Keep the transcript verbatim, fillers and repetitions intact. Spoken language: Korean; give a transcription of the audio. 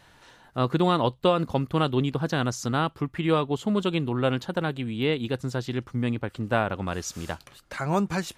어, 그동안 어떠한 검토나 논의도 하지 않았으나 불필요하고 소모적인 논란을 차단하기 위해 이 같은 사실을 분명히 밝힌다라고 말했습니다. 당원 팔십